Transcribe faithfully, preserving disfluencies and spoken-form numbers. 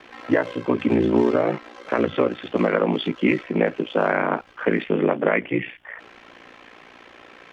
Γεια σου κόκκινη σβούρα. Καλώς όρισες στο Μέγαρο Μουσικής, στην αίθουσα Χρήστος Λαμπράκης.